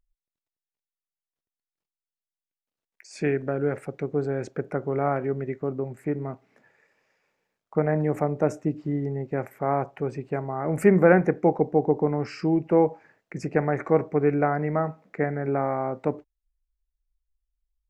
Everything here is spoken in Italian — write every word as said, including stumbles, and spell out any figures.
Sì, beh, lui ha fatto cose spettacolari. Io mi ricordo un film con Ennio Fantastichini che ha fatto, si chiama, un film veramente poco poco conosciuto che si chiama Il corpo dell'anima, che è nella top